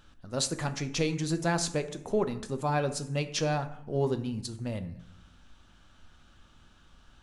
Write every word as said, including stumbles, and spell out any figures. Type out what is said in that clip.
and thus the country changes its aspect according to the violence of nature or the needs of men.